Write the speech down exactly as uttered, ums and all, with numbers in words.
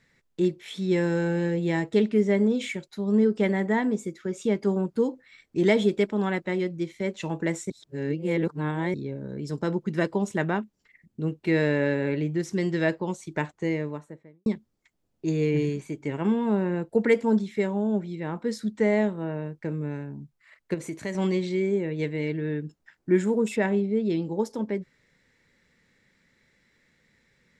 Et puis, heu, il y a quelques années, je suis retournée au Canada, mais cette fois-ci à Toronto et là, j'y étais pendant la période des fêtes. Je remplaçais, heu, et heu, ils ont pas beaucoup de vacances là-bas. Donc heu, les deux semaines de vacances, il partait, heu, voir sa famille Mmh et mh. c'était vraiment, heu, complètement différent. On vivait un peu sous terre, heu, comme, heu, comme c'est très enneigé, heu, il y avait le le jour où je suis arrivée, il y a eu une grosse tempête